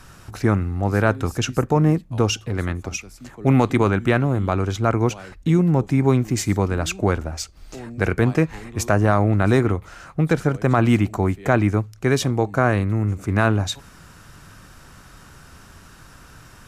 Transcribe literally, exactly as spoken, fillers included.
moderato que superpone dos elementos, un motivo del piano en valores largos y un motivo incisivo de las cuerdas. De repente estalla un allegro, un tercer tema lírico y cálido que desemboca en un final